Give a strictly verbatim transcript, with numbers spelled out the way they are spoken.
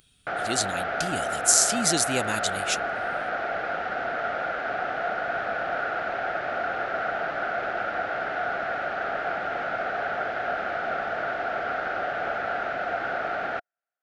It is an idea that seizes the imagination.